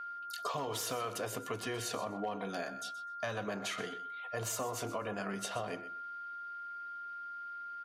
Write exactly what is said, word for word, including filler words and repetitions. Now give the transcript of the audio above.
Cole served as a producer on "Wonderland", "Elementary", and "Songs in Ordinary Time".